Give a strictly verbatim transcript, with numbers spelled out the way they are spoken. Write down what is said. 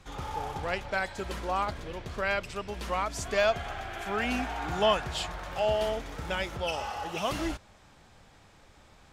Going right back to the block. Little crab dribble, drop step, free lunch all night long. Are you hungry?